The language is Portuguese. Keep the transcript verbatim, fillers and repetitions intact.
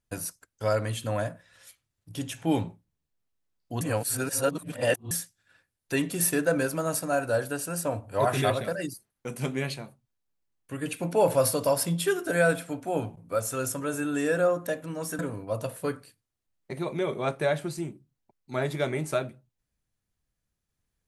mas claramente não é. Que, tipo, o senhor, seleção do Messi tem que ser da mesma nacionalidade da seleção. Eu Eu também achava que achava. era isso. Eu também achava. Porque, tipo, pô, faz total sentido, tá ligado? Tipo, pô, a seleção brasileira, o técnico não seria. What the fuck? É que, eu- meu, eu até acho assim, mas antigamente, sabe?